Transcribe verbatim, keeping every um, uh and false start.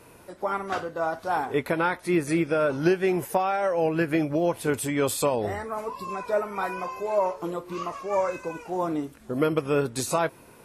Ekanakti is either living fire or living water to your soul. Remember the disciples.